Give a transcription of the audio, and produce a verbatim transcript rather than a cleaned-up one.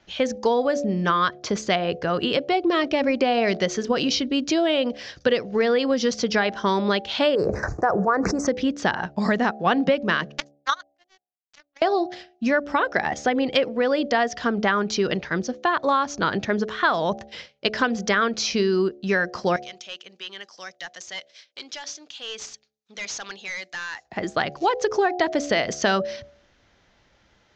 his goal was not to say, go eat a Big Mac every day, or this is what you should be doing. But it really was just to drive home like, hey, that one piece of pizza or that one Big Mac, it's not going to derail your progress. I mean, it really does come down to, in terms of fat loss, not in terms of health, it comes down to your caloric intake and being in a caloric deficit. And just in case there's someone here that is like, what's a caloric deficit? So